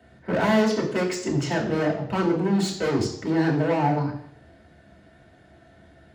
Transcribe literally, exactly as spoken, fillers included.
Her eyes were fixed intently upon the blue space beyond the lilac.